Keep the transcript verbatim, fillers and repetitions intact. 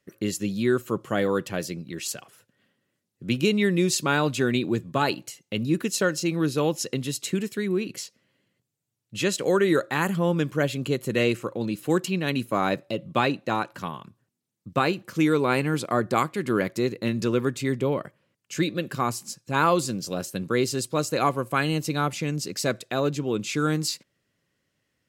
is the year for prioritizing yourself. Begin your new smile journey with Byte, and you could start seeing results in just two to three weeks. Just order your at-home impression kit today for only fourteen ninety-five dollars at byte dot com. Byte clear liners are doctor-directed and delivered to your door. Treatment costs thousands less than braces, plus they offer financing options, accept eligible insurance.